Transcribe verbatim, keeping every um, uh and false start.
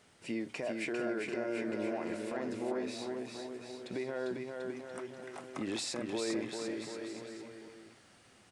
If you capture a game and you want your friend's voice to be heard, you just simply